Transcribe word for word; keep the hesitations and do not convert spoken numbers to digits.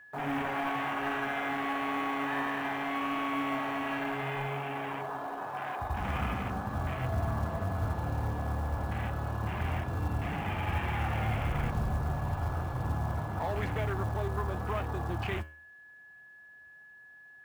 Always better to play from in front than to chase.